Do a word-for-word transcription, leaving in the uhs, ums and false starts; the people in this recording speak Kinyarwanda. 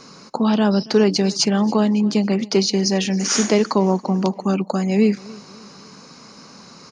ko hari abaturage bakirangwa n'ingengabitekerezo ya Jenoside ariko bagomba kuharwanya bivuye